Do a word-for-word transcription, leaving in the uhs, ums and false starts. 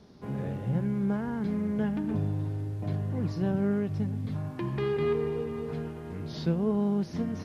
And my nerves are written so since